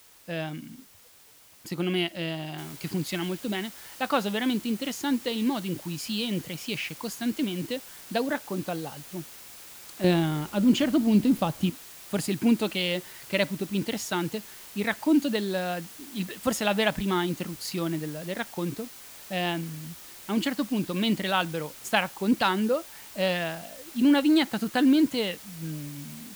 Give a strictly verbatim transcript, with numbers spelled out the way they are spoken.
ehm, secondo me eh, che funziona molto bene. La cosa veramente interessante è il modo in cui si entra e si esce costantemente da un racconto all'altro. Eh, ad un certo punto, infatti, forse il punto che, che reputo più interessante, il racconto del, il, forse la vera prima interruzione del, del racconto, ehm, a un certo punto, mentre l'albero sta raccontando, eh, in una vignetta totalmente mh,